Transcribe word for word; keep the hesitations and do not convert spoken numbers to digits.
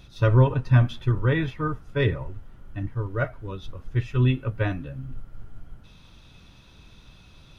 Several attempts to raise her failed, and her wreck was officially abandoned.